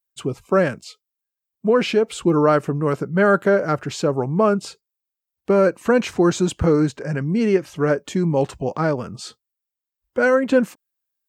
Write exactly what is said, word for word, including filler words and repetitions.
with France. More ships would arrive from North America after several months, but French forces posed an immediate threat to multiple islands. Barrington